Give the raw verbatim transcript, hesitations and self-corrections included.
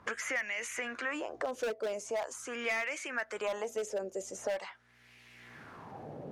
construcciones se incluyen con frecuencia sillares y materiales de su antecesora.